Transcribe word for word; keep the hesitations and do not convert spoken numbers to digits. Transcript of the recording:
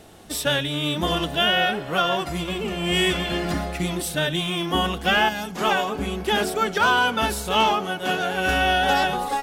سلیم القلب را بین که این سلیم القلب را بین که از کجا مست آمده است.